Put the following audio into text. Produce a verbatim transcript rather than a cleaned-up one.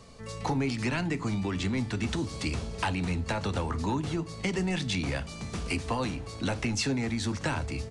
come il grande coinvolgimento di tutti, alimentato da orgoglio ed energia. E poi l'attenzione ai risultati,